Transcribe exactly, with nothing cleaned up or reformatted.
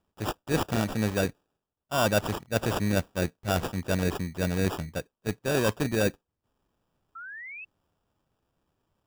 this, this connection is like, oh, I got this, got this enough, like, past from generation to generation. But it does, I think, like,